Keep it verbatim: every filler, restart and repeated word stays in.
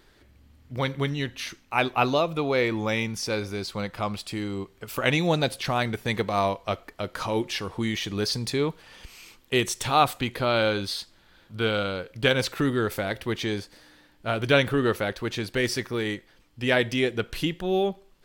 When when you're, tr- I I love the way Lane says this when it comes to, for anyone that's trying to think about a, a coach or who you should listen to, it's tough because the Dennis Kruger effect, which is uh, the Dunning-Kruger effect, which is basically the idea, the people